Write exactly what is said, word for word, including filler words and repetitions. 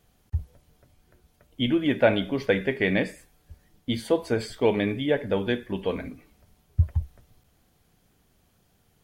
Irudietan ikus daitekeenez, izotzezko mendiak daude Plutonen.